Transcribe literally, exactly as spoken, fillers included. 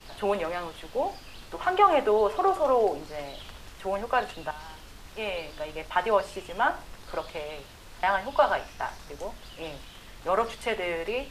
좋은 영향을 주고 또 환경에도 서로 서로 이제 좋은 효과를 준다. 예, 그러니까 이게 바디워시지만 그렇게 다양한 효과가 있다. 그리고 예, 여러 주체들이